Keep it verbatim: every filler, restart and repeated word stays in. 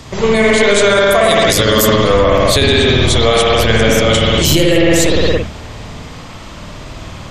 Ogólnie myślę, że fajnie by sobie oglądała. Siedzieć, używać, potwierdzać coś. Zieleń przed